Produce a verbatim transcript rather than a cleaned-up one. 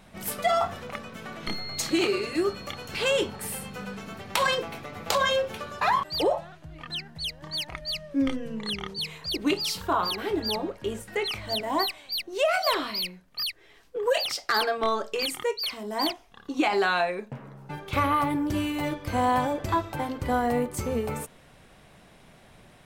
Stop! Two pigs. Oink, oink. Oh. Hmm. Which farm animal is the colour yellow? Which animal is the colour yellow? Can you curl up and go to